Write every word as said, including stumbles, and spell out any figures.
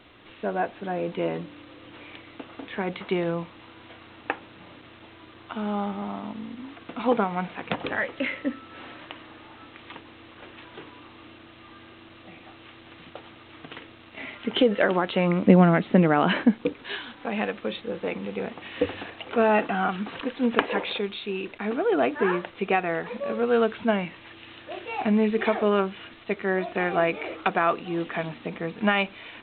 So that's what I did. Tried to do. Um, hold on one second, sorry. The kids are watching, they want to watch Cinderella. So I had to push the thing to do it. But um, this one's a textured sheet. I really like these together. It really looks nice. And there's a couple of stickers. They're like about you kind of stickers. And I